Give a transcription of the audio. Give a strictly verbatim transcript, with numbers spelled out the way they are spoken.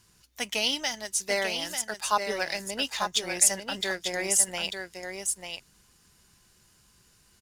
The game and its variants are popular in many countries and under various names.